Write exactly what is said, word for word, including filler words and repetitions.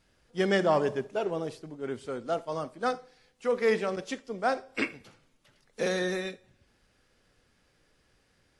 Yemeğe davet ettiler. Bana işte bu görevi söylediler falan filan. Çok heyecanlı çıktım ben. Eee...